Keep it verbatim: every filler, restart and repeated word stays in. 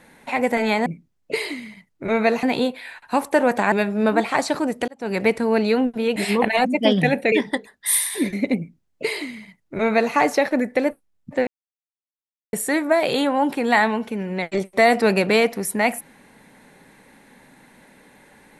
حاجه تانية يعني. ما بلحق انا ايه، هفطر واتعب، ما ما بلحقش اخد الثلاث وجبات، هو اليوم بيجي انا المخ عايزه اكل زيها. الثلاث وجبات. ما بلحقش اخد الثلاث. الصيف بقى ايه، ممكن لا ممكن الثلاث وجبات وسناكس.